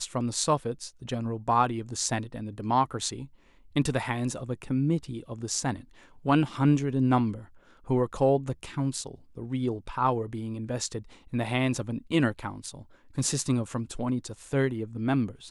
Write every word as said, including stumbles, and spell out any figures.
from the Soviets, the general body of the Senate and the democracy, into the hands of a committee of the Senate, one hundred in number, who were called the Council, the real power being invested in the hands of an inner council, consisting of from twenty to thirty of the members.